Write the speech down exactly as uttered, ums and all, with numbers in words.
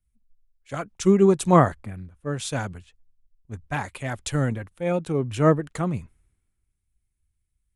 shot true to its mark, and the first savage, with back half turned, had failed to observe it coming.